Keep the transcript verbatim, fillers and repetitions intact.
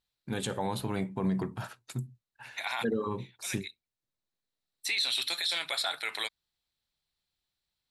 Nos chocamos por mi, por mi culpa. Ajá. Pero Bueno, sí. que- sí, son sustos que suelen pasar, pero por lo